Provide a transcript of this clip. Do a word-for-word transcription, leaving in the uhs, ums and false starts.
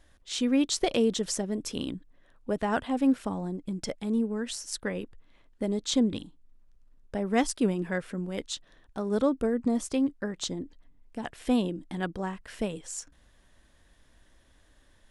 She reached the age of seventeen without having fallen into any worse scrape than a chimney, by rescuing her from which a little bird-nesting urchin got fame and a black face.